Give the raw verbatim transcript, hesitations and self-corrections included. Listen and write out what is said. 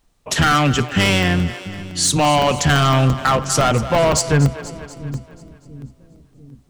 town Japan, small town outside of Boston.